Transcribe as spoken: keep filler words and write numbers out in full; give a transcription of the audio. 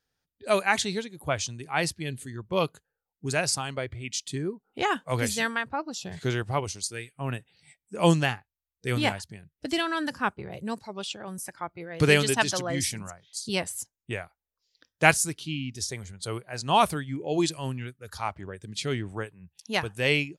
Oh, actually, here's a good question. The I S B N for your book, was that assigned by Page Two? Yeah. Okay. Because they're my publisher. Because they're a publisher, so they own it. They own that. They own yeah, the I S B N. But they don't own the copyright. No publisher owns the copyright. But they, they own just the have distribution the rights. Yes. Yeah. That's the key distinguishment. So as an author, you always own your, the copyright, the material you've written. Yeah. But they